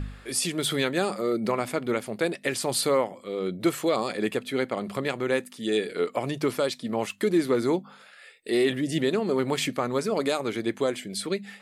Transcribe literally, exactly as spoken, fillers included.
Si je me souviens bien, euh, dans la fable de La Fontaine, elle s'en sort euh, deux fois. Hein. Elle est capturée par une première belette qui est euh, ornithophage, qui mange que des oiseaux. Et elle lui dit, mais non, mais moi je suis pas un oiseau, regarde, j'ai des poils, je suis une souris.